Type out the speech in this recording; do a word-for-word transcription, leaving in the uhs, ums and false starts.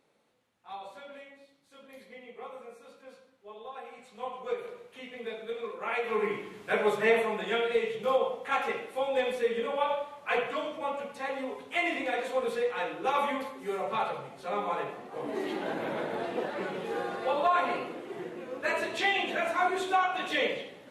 Our siblings, siblings meaning brothers and sisters, wallahi, it's not worth keeping that little rivalry that was there from the young age. No, cut it. Phone them and say, you know what? I don't want to tell you anything. I just want to say, I love you. You're a part of me. Salaam alaikum. Wallahi, that's a change. That's how you start the change.